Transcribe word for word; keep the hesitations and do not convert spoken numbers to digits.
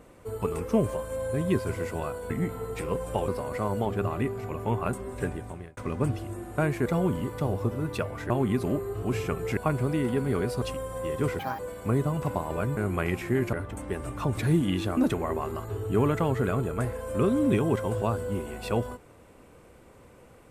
不能重放。那意思是说啊，玉哲抱着早上冒血打猎，受了风寒，身体方面出了问题。但是昭仪赵合德的脚是昭仪族，不是生治。汉成帝因为有一次气，也就是说，每当他把玩每吃这就变得抗，这一下那就玩完了。有了赵氏两姐妹，轮流成欢，夜夜销魂。